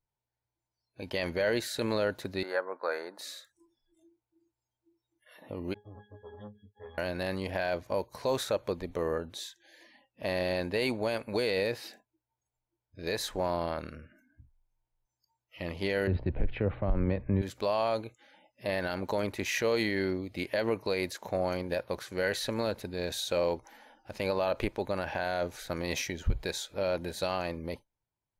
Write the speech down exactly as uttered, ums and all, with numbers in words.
Again, very similar to the Everglades. And then you have a close-up of the birds. And they went with this one. And here is the picture from Mint News Blog. And I'm going to show you the Everglades coin that looks very similar to this. So I think a lot of people are going to have some issues with this uh, design. Make